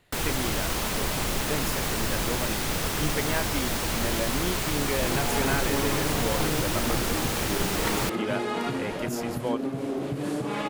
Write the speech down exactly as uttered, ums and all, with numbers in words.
ben settemila giovani impegnati nel meeting nazionale delle scuole per la parte che si svolge